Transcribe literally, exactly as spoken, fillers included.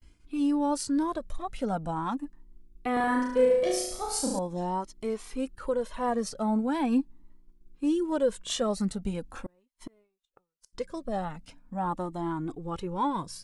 He was not a popular bug, and it is possible that if he could have had his own way, he would have chosen to be a crayfish or stickleback rather than what he was.